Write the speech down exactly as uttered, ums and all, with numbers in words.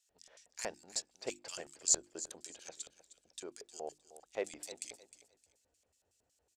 and take time to listen to the computer test, do a bit more heavy thinking.